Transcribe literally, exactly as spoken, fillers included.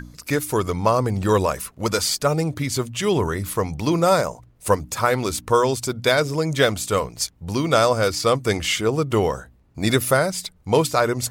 Gift for the mom in your life with a stunning piece of jewelry from Blue Nile. From timeless pearls to dazzling gemstones, Blue Nile has something she'll adore. Need it fast? Most items